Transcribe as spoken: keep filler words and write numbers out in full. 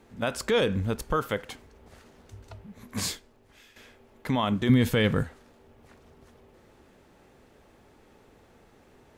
That's good. That's perfect. Come on, do me a favor.